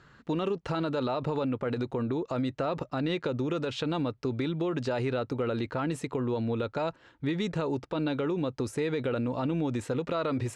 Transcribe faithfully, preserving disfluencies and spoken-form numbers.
ಪುನರುತ್ಥಾನದ ಲಾಭವನ್ನು ಪಡೆದುಕೊಂಡು ಅಮಿತಾಭ್ ಅನೇಕ ದೂರದರ್ಶನ ಮತ್ತು ಬಿಲ್ಬೋರ್ಡ್ ಜಾಹೀರಾತುಗಳಲ್ಲಿ ಕಾಣಿಸಿಕೊಳ್ಳುವ ಮೂಲಕ ವಿವಿಧ ಉತ್ಪನ್ನಗಳು ಮತ್ತು ಸೇವೆಗಳನ್ನು ಅನುಮೋದಿಸಲು ಪ್ರಾರಂಭಿಸಿದರು.